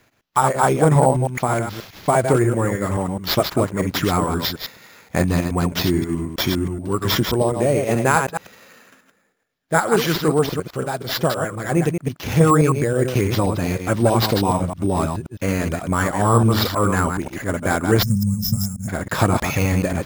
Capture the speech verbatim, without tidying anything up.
I, I got home five five thirty in the morning. I got home, slept for like maybe two hours, and then went to to work a super long day. And that that was just the worst for that to start. Right? I'm like, I need to be carrying barricades all day. I've lost a lot of blood, and my arms are now weak. I got a bad wrist, I got a cut up hand, and a